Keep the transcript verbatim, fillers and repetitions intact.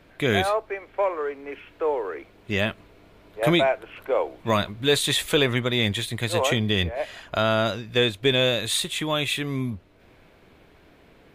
Good. Now, I've been following this story. Yeah. Yeah, Can about we, the school. Right, let's just fill everybody in, just in case All they're right, tuned in. Yeah. Uh, there's been a situation